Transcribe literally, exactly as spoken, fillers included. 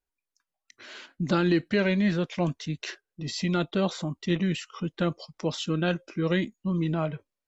Dans les Pyrénées-Atlantiques, les sénateurs sont élus au scrutin proportionnel plurinominal.